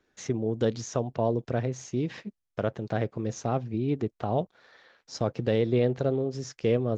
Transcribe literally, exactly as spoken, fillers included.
se muda de São Paulo para Recife para tentar recomeçar a vida e tal. Só que daí ele entra nos esquemas